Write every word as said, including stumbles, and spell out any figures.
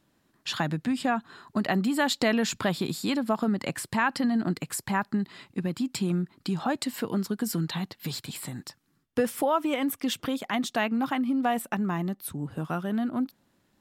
schreibe Bücher und an dieser Stelle spreche ich jede Woche mit Expertinnen und Experten über die Themen, die heute für unsere Gesundheit wichtig sind. Bevor wir ins Gespräch einsteigen, noch ein Hinweis an meine Zuhörerinnen und